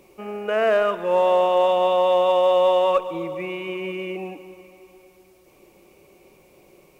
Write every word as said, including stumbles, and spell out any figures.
غائبين